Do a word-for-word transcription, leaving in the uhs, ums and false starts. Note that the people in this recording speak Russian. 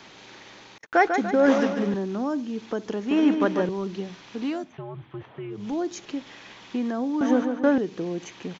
Скачет дождик длинноногий по траве и по дороге. Льется он в пустые бочки и на ужах цветочки.